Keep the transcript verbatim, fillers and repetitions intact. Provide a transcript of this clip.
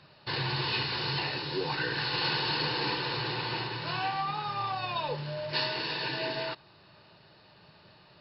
Add water.